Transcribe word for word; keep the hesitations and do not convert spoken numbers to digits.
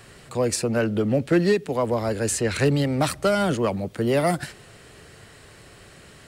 correctionnelle de Montpellier pour avoir agressé Rémi Martin, joueur montpelliérain.